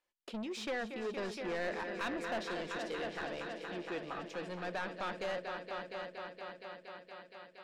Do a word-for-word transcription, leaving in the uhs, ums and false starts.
Can you share a few of those here? I'm especially interested in having a few good mantras in my back pocket.